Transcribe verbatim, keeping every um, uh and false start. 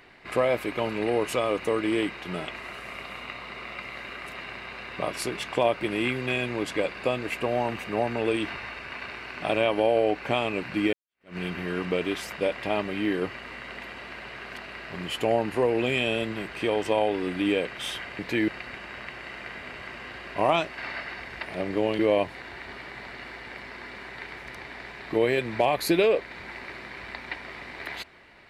Traffic on the lower side of thirty-eight tonight. About six o'clock in the evening, we've got thunderstorms. Normally, I'd have all kind of D A coming in here, but it's that time of year. When the storms roll in, it kills all of the D X. Too. All right, I'm going to uh, go ahead and box it up.